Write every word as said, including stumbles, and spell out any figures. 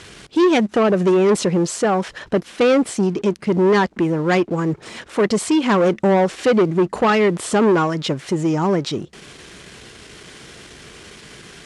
He had thought of the answer himself, but fancied it could not be the right one, for to see how it all fitted required some knowledge of physiology.